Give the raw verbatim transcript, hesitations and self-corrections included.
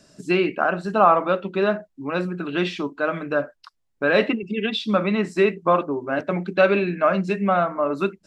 زيت، عارف زيت العربيات وكده، بمناسبه الغش والكلام من ده. فلقيت ان في غش ما بين الزيت برضو، يعني انت ممكن تقابل نوعين زيت ما ما زيت